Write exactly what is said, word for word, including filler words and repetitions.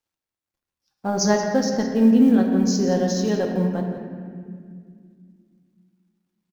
Els actes que tinguin la consideració de competència